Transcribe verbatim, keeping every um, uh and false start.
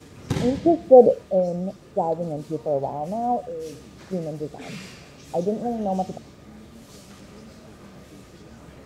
interested in diving into for a while now is human design. I didn't really know much about